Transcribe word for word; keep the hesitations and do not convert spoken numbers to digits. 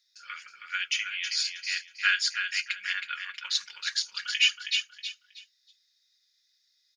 of, of her genius as a commander, a possible explanation.